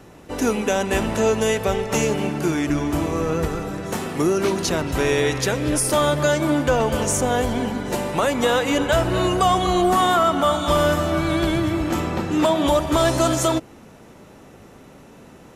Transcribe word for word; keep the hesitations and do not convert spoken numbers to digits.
Thương đàn em thơ ngây vang tiếng cười đùa, mưa lũ tràn về trắng xóa cánh đồng xanh, mái nhà yên ấm bông hoa mong manh, mong một mai cơn giông